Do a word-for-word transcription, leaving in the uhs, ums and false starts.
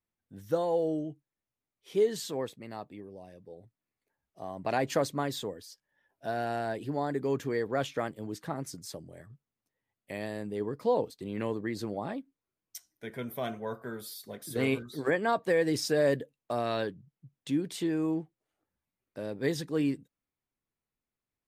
though his source may not be reliable, um, but I trust my source. Uh, he wanted to go to a restaurant in Wisconsin somewhere, and they were closed. And you know the reason why? They couldn't find workers like servers. They, written up there, they said, uh, due to uh, basically